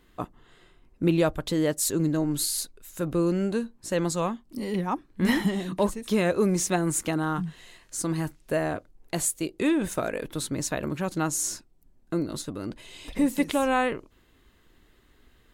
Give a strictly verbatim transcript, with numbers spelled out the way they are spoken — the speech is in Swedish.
ja, Miljöpartiets ungdomsförbund, säger man så? Ja. Mm. Och eh, Ungsvenskarna mm. som hette S D U förut och som är Sverigedemokraternas ungdomsförbund. Precis. Hur förklarar